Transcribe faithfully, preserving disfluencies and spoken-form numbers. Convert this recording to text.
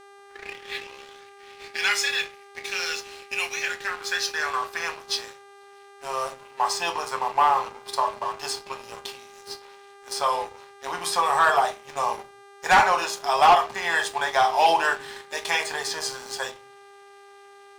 And I said it because, you know, we had a conversation there on our family chat. Uh, my siblings and my mom, we was talking about disciplining your kids. And so, and we was telling her, like, you know, and I noticed a lot of parents, when they got older, they came to their senses and say,